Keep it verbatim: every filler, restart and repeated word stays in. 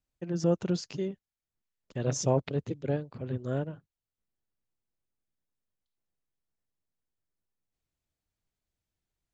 Aqueles outros que, que era só o preto e branco ali, não era?